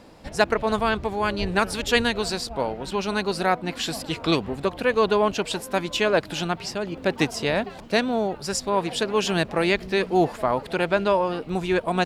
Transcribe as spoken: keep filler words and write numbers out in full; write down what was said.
Zaproponowałem powołanie nadzwyczajnego zespołu złożonego z radnych wszystkich klubów, do którego dołączą przedstawiciele, którzy napisali petycję. Temu zespołowi przedłożymy projekty uchwał, które będą mówiły o